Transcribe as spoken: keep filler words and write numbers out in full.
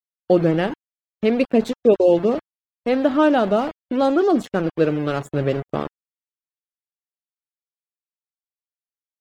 o dönem. Hem bir kaçış yolu oldu hem de hala da kullandığım alışkanlıklarım bunlar aslında benim şu an.